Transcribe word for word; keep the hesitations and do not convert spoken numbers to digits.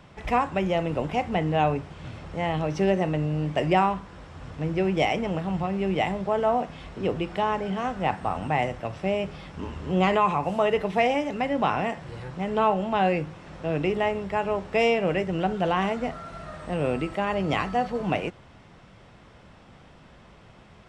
Khác bây giờ mình cũng khác mình rồi. À, hồi xưa thì mình tự do, mình vui vẻ nhưng mà không phải vui vẻ không có lối. Ví dụ đi ca đi hát gặp bạn bè cà phê, ngày nào họ cũng mời đi cà phê mấy đứa bạn á, ngày nào cũng mời, rồi đi lên karaoke rồi đi tùm lum tà la hết á, rồi đi ca đi nhả tới Phú Mỹ.